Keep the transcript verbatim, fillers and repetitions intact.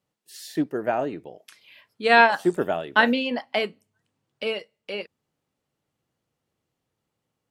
super valuable. Yeah. Super valuable. I mean, it, it, it,